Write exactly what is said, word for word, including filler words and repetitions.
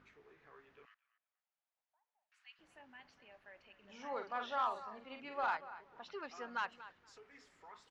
How are you doing? Джой, пожалуйста, не перебивай. Пошли вы все нафиг.